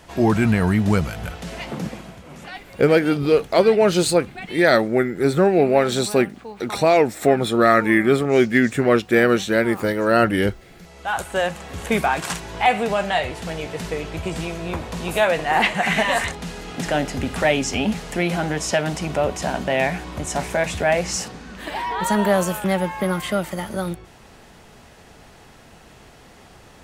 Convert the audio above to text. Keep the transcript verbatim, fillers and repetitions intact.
ordinary women. And like the, the other one's just like, yeah, when his normal one is just like a cloud forms around you. It doesn't really do too much damage to anything around you. That's the poo bag. Everyone knows when you've just pooed because you, you, you go in there. It's going to be crazy. three hundred seventy boats out there. It's our first race. Some girls have never been offshore for that long.